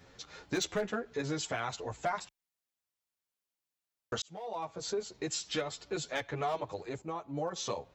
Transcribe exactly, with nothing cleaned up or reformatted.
This printer is as fast or faster. For small offices, it's just as economical, if not more so.